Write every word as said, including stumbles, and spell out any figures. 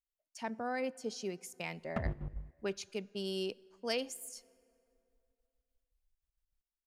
temporary tissue expander, which could be placed